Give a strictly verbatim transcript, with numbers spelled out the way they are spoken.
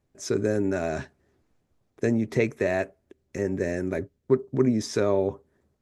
So then uh then you take that and then like what what do you sell?